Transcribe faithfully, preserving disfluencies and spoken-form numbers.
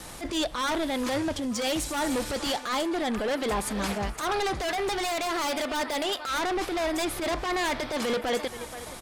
முப்பத்தி ஆறு ரன்கள் மற்றும் ஜெய்ஸ்வால் முப்பத்தி ஐந்து ரன்களும் விளாசினாங்க. அவங்களை தொடர்ந்து விளையாடிய ஹைதராபாத் அணி ஆரம்பத்திலிருந்தே சிறப்பான ஆட்டத்தை வெளிப்படுத்த